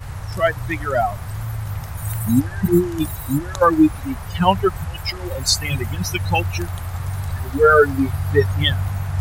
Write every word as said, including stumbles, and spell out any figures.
try to figure out where, do we, where are we to be countercultural and stand against the culture, and where are we fit in.